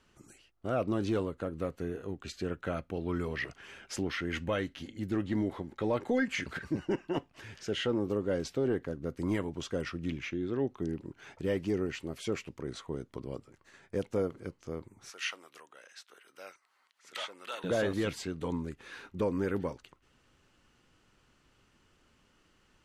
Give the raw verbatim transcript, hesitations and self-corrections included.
Одно дело, когда ты у костерка полулежа слушаешь байки и другим ухом колокольчик. Совершенно другая история, когда ты не выпускаешь удилище из рук и реагируешь на все, что происходит под водой. Это, это совершенно другая история, да? Совершенно да, другая да, версия донной, донной рыбалки.